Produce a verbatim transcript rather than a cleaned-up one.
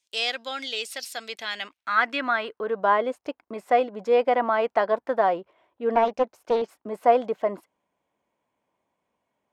airborne laser സംവിധാനം ആദ്യമായി ഒരു ബാലിസ്റ്റിക് മിസൈൽ വിജയകരമായി തകർത്തതായി യുണൈറ്റഡ് സ്റ്റേറ്റ്സ് മിസൈൽ ഡിഫൻസ്